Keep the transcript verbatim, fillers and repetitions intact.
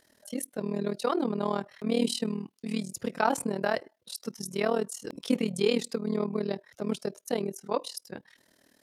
артистом или ученым, но умеющим видеть прекрасное, да, что-то сделать, какие-то идеи, чтобы у него были, потому что это ценится в обществе.